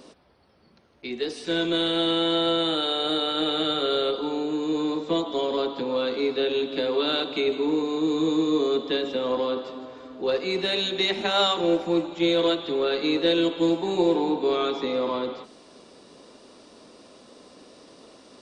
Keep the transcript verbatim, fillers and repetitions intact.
إذا السماء انفطرت وإذا الكواكب انتثرت وإذا البحار فجرت وإذا القبور بعثرت